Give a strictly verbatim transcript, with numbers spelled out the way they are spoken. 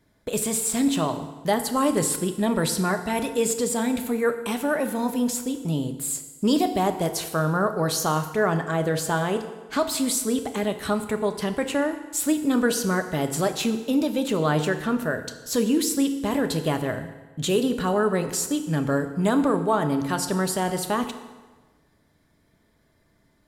It's essential. That's why the Sleep Number Smart Bed is designed for your ever-evolving sleep needs. Need a bed that's firmer or softer on either side? Helps you sleep at a comfortable temperature? Sleep Number Smart Beds let you individualize your comfort, so you sleep better together. J D Power ranks Sleep Number number one in customer satisfaction.